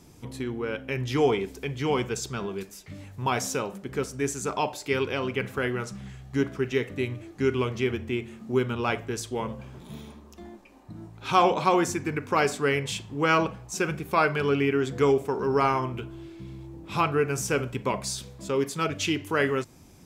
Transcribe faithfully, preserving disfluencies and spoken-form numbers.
to uh, enjoy it, enjoy the smell of it myself, because this is an upscale, elegant fragrance, good projecting, good longevity. Women like this one. How how is it in the price range? Well, seventy-five milliliters go for around one hundred seventy bucks, so it's not a cheap fragrance.